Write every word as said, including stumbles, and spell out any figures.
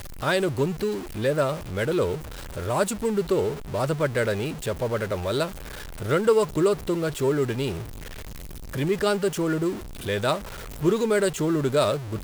ఆయన గొంతు లేదా మెడలో రాచపుండుతో బాధపడ్డాడని చెప్పబడటం వల్ల రెండవ కులోత్తుంగ చోళుడిని క్రిమికాంత చోళుడు లేదా పురుగుమెడ చోళుడుగా గుర్తిస్తారు.